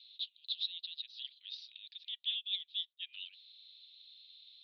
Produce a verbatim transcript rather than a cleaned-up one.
中国做生意赚钱是一回事啊，可是你不要买你自己电脑嘞。